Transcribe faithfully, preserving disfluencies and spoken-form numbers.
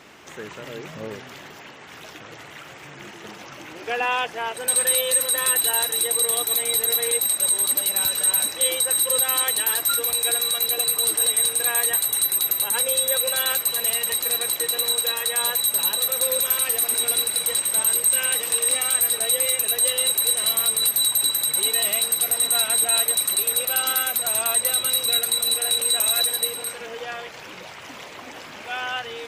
मंगलाशासनपदैर्मदाचार्य पुरोगमै सर्वैर्पूर्णैराचार्यै सत्कृदायास्तु मंगलं मंगलं कौसलेन्द्राय महनीय गुणात्मने चक्रवर्ति तनूजाय सार्वभौमाय मंगलं श्रीयकान्ताय कल्याण निलये निलयेऽर्पिनां श्रीवेङ्कटनिवासाय श्रीनिवासाय मंगलं मंगलनीराजन दीपं दर्शयामि।